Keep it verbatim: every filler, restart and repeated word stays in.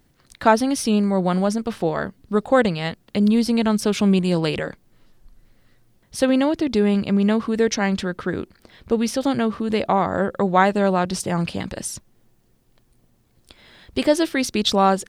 causing a scene where one wasn't before, recording it, and using it on social media later. So we know what they're doing and we know who they're trying to recruit, but we still don't know who they are or why they're allowed to stay on campus. Because of free speech laws,